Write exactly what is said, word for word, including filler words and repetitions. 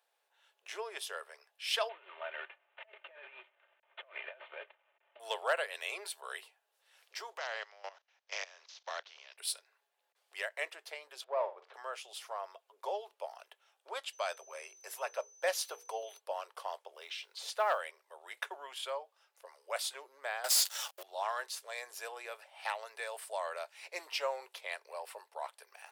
Julius Erving, Sheldon Leonard, Ted Kennedy, Tony Nesbitt, Loretta and Amesbury, Drew Barrymore, and Sparky Anderson. We are entertained as well with commercials from Gold Bond, which, by the way, is like a best of Gold Bond compilation starring Marie Caruso from West Newton, Mass, Lawrence Lanzilli of Hallandale, Florida, and Joan Cantwell from Brockton, Mass.